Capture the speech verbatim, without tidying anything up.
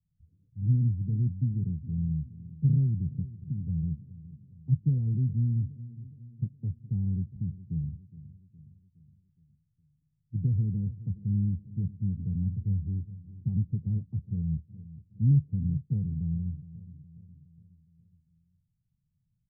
Vienes de výrozlé, proudy se střídaly a těla lidí se ostály čistila. Kdo hledal spasení zpět někde na břehu, tam čekal Achilles, mečem je porubal.